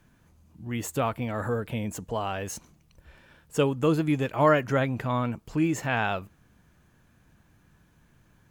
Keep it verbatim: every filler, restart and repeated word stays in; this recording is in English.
restocking our hurricane supplies. So those of you that are at Dragon Con, please have